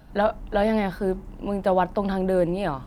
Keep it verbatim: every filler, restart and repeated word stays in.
แล้วแล้วยังไงคือมึงจะวัดตรงทางเดินนี่หรอ